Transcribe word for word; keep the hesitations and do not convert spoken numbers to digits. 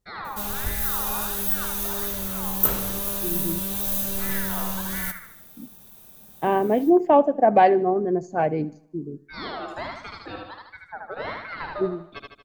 Ah, mas não falta trabalho não, né, nessa área aí de direito. Uhum.